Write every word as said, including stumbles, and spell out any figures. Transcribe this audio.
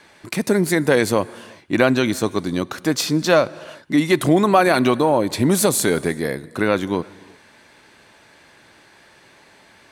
캐터링 센터에서 일한 적이 있었거든요. 그때 진짜 이게 돈은 많이 안 줘도 재밌었어요, 되게. 그래가지고